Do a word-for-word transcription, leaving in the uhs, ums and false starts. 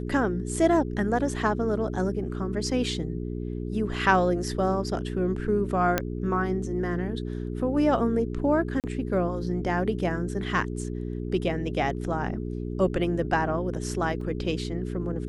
Come, sit up and let us have a little elegant conversation. You howling swells ought to improve our minds and manners, for we are only poor country girls in dowdy gowns and hats," began the gadfly, opening the battle with a sly quotation from one of